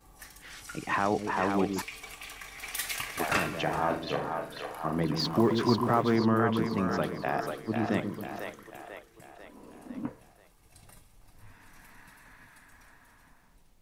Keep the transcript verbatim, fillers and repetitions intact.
Like how how would what kind of jobs or, or maybe sports would probably emerge and things like that. What do you think?